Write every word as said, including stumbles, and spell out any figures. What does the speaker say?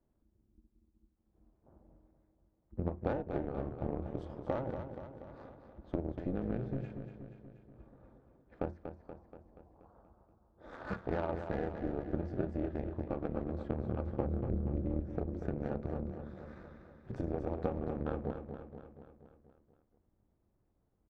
Noch mehr, Digga. Aber das ist doch geil. So routinemäßig. Ich weiß, ich weiß, ich weiß, ich weiß. Ja, safe, Digga. Bin ich wieder Seriengucker, wenn dann muss ich auch mit einer Freundin irgendwie, die ist da ein bisschen mehr dran. Beziehungsweise hat dann mehr